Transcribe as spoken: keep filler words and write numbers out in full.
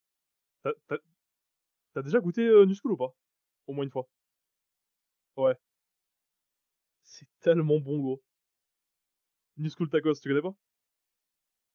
T'as t'as t'as déjà goûté euh, Nuscool ou pas? Au moins une fois. Ouais. C'est tellement bon, gros. Nuscool Tacos, tu connais pas?